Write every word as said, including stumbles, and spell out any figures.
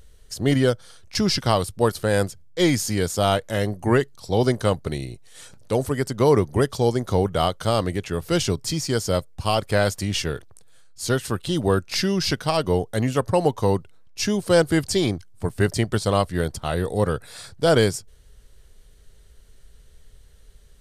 Media, True Chicago Sports Fans, A C S I, and Grit Clothing Company. Don't forget to go to grit clothing co dot com and get your official T C S F podcast t-shirt. Search for keyword True Chicago and use our promo code True Fan fifteen for fifteen percent off your entire order. That is